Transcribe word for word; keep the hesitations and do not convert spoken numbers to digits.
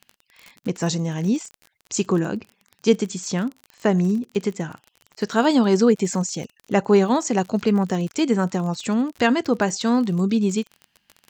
médecins généralistes, psychologues, diététiciens, familles, et cetera. Ce travail en réseau est essentiel. La cohérence et la complémentarité des interventions permettent aux patients de mobiliser